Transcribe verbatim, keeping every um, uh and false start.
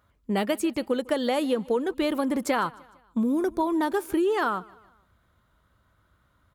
நகைச்சீட்டு குலுக்கல்ல என் பொண்ணு பேர் வந்துடுச்சா? மூணு பவுன் நகை ஃப்ரீயா?